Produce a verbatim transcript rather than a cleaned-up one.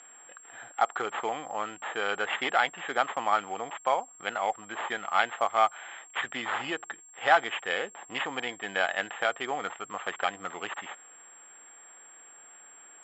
Abkürzung und äh, das steht eigentlich für ganz normalen Wohnungsbau, wenn auch ein bisschen einfacher typisiert hergestellt, nicht unbedingt in der Endfertigung, das wird man vielleicht gar nicht mehr so richtig